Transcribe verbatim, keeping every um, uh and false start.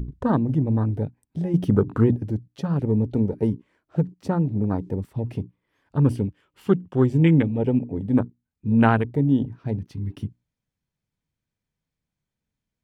ꯍꯞꯇꯥ ꯑꯃꯒꯤ ꯃꯃꯥꯡꯗ ꯂꯩꯈꯤꯕ ꯕ꯭ꯔꯦꯗ ꯑꯗꯨ ꯆꯥꯔꯕ ꯃꯇꯨꯡꯗ ꯑꯩ ꯍꯛꯆꯥꯡ ꯅꯨꯡꯉꯥꯏꯇꯕ ꯐꯥꯎꯈꯤ ꯑꯃꯁꯨꯡ ꯐꯨꯗ ꯄꯣꯏꯖꯅꯤꯡꯅ ꯃꯔꯝ ꯑꯣꯏꯗꯨꯅ ꯅꯥꯔꯛꯀꯅꯤ ꯍꯥꯏꯅ ꯆꯤꯡꯅꯈꯤ꯫